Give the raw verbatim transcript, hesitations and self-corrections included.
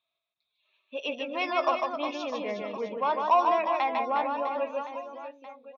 He is the middle of three children, with one older and one younger sister.